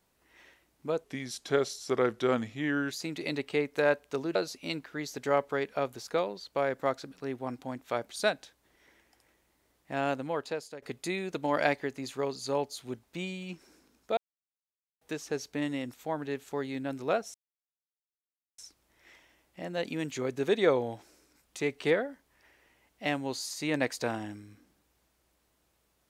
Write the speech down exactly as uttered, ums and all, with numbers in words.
But these tests that I've done here seem to indicate that the Luda does increase the drop rate of the skulls by approximately one point five percent. Uh, the more tests I could do, the more accurate these results would be, but this has been informative for you nonetheless, and that you enjoyed the video. Take care, and we'll see you next time.